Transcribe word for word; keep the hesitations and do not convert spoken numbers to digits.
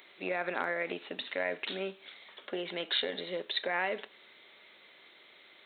If you haven't already subscribed to me, please make sure to subscribe.